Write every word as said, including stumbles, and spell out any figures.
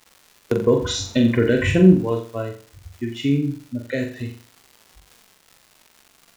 The book's introduction was by Eugene McCarthy.